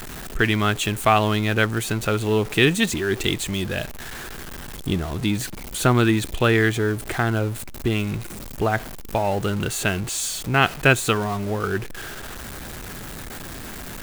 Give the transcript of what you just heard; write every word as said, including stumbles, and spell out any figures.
pretty much, and following it ever since I was a little kid. It just irritates me that, you know, these some of these players are kind of being blackballed in the sense, not, that's the wrong word.